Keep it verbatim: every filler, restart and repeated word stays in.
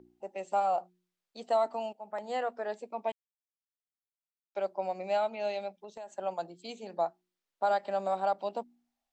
pesada. Y estaba con un compañero, pero ese compañero, pero como a mí me daba miedo, yo me puse a hacerlo más difícil, va, para que no me bajara puntos.